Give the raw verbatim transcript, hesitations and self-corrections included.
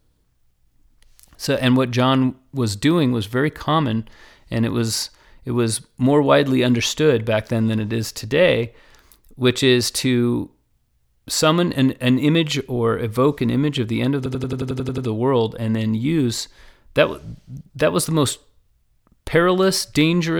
So, and what John was doing was very common, and it was it was more widely understood back then than it is today, which is to summon an, an image or evoke an image of the end of the, the, the, the, the world, and then use that. That was the most perilous, dangerous